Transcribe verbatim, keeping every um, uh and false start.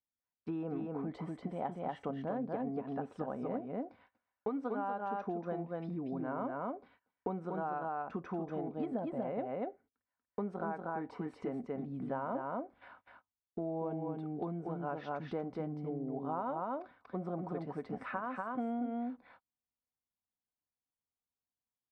dem Kultisten der ersten Stunde, Jan-Niklas Seul, unserer Tutorin Fiona, unserer Tutorin Isabel, unserer Kultistin Lisa und unserer Studentin Nora, unserem Kultisten Carsten